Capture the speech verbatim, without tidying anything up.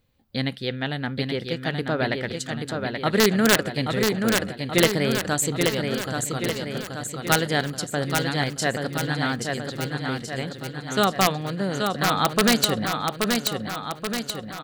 எனக்கு என் மேல நம்பிக்கை இருக்கு, கண்டிப்பா வேலை கிடைக்கும், கண்டிப்பா வேலை. அவரு இன்னொரு இடத்துக்கு அவரு இன்னொரு இடத்துக்கு கிழக்கரை காசு கிழக்கரை காசு கிழக்கரை காலேஜ் ஆரம்பிச்சு பதினாலு நாள் ஆயிடுச்சு. அதுக்கப்புறம் தான் நான் அதுக்கு நான் அடிச்சேன். ஸோ அப்போ அவங்க வந்து அப்பவே சொன்னேன் அப்பவே சொன்னேன் அப்பவே சொன்னேன்